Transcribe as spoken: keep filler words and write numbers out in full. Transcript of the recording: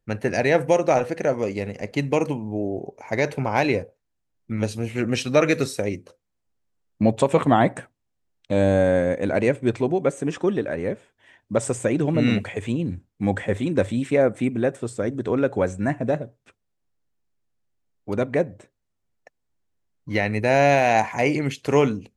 ما انت الارياف برضه على فكره ب- يعني اكيد برضه بيبقوا حاجاتهم عاليه، بس مش مش لدرجه الصعيد. متفق معاك. آه الارياف بيطلبوا، بس مش كل الارياف. بس الصعيد هم اللي امم. مجحفين مجحفين، ده في فيها في بلاد في الصعيد بتقول لك وزنها ذهب، وده بجد. يعني ده حقيقي مش ترول.